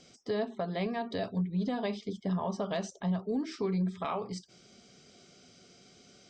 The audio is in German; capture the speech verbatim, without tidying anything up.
verlängerte und widerrechtliche Hausarrest einer unschuldigen Frau ist